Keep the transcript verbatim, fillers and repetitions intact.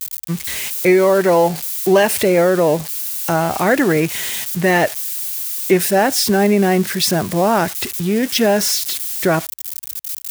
aortal, left aortal uh, artery, that if that's ninety-nine percent blocked, you just drop